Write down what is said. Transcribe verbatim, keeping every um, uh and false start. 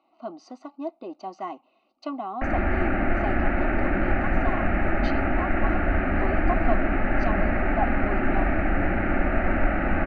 phẩm xuất sắc nhất để trao giải. Trong đó giải nhì, giải cao nhất thuộc về tác giả Trịnh Bá Quát với tác phẩm Chào mừng đại hội đoàn.